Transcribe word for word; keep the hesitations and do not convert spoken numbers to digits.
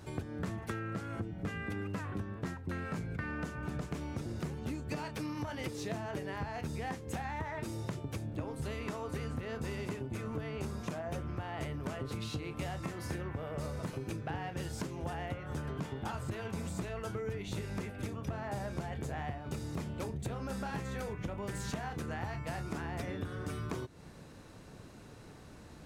You got the money, child, and I got time. Don't say yours is heavy if you ain't tried mine. Why don't you shake out your silver and buy me some wine? I'll sell you celebration if you'll buy my time. Don't tell me about your troubles, child, 'cause I got mine.